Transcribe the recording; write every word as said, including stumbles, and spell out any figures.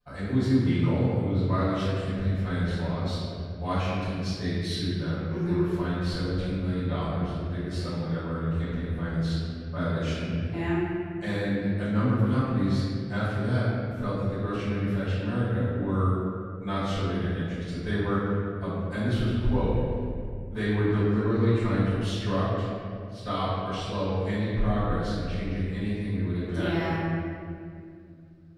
And it was illegal. It was a violation of campaign finance laws. Washington State sued them. They were Mm-hmm. fined seventeen million dollars, the biggest settlement ever in a campaign finance violation. Yeah. And a number of companies after that felt that the grocery manufacturers in America were not serving their interests. That they were, uh, and this was a quote, they were deliberately trying to obstruct, stop, or slow any progress in changing anything that would impact Yeah.